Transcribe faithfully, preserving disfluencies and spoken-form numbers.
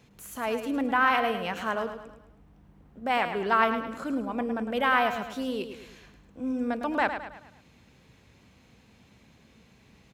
ไซส์ที่มันได้อะไรอย่างเงี้ยค่ะแล้วแบบหรือลายคือหนูว่ามันมันไม่ได้อะค่ะพี่มันต้องแบบ